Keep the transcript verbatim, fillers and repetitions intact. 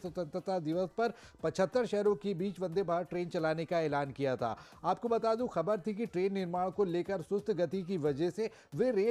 स्वतंत्रता दिवस पर पचहत्तर शहरों के बीच वंदे भारत ट्रेन चलाने का ऐलान किया था। आपको बता दूं, खबर थी कि ट्रेन निर्माण को लेकर सुस्त गति की वजह से वे रेल